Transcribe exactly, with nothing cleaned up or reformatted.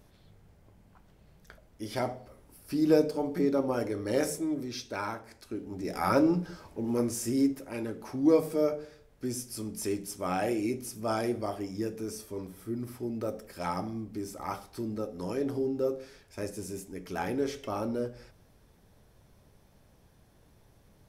Ich habe viele Trompeter mal gemessen, wie stark drücken die an, und man sieht eine Kurve bis zum C zwei, E zwei variiert es von fünfhundert Gramm bis achthundert, neunhundert. Das heißt, es ist eine kleine Spanne.